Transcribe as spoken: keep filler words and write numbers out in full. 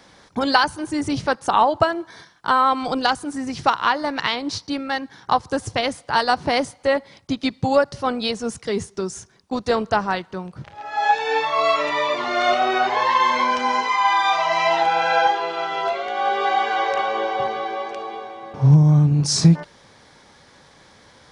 Und lassen Sie sich verzaubern ähm, und lassen Sie sich vor allem einstimmen auf das Fest aller Feste, die Geburt von Jesus Christus. Gute Unterhaltung. Und sie